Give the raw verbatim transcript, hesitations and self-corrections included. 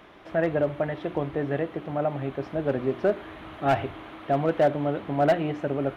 असणारे गरम पाण्याचे कोणते झरे ते तुम्हाला माहीत असणं गरजेचं आहे. त्यामुळे त्या तुम्हाला तुम्हाला हे सर्व